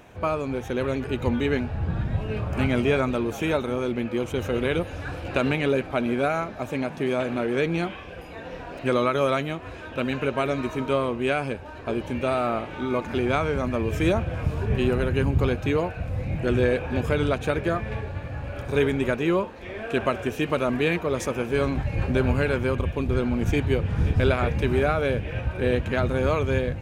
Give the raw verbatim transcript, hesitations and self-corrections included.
donde celebran y conviven en el Día de Andalucía, alrededor del veintiocho de febrero. También en la Hispanidad hacen actividades navideñas y a lo largo del año también preparan distintos viajes a distintas localidades de Andalucía, y yo creo que es un colectivo, el de Mujeres La Charca, reivindicativo, que participa también con la Asociación de Mujeres de otros puntos del municipio en las actividades eh, que alrededor de